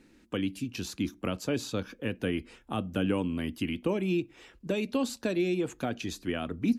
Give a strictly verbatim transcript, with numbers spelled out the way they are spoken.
в политических процессах этой отдаленной территории, да и то скорее в качестве арбитра,